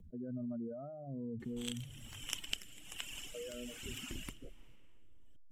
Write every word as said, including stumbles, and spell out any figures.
¿Haya normalidad o qué?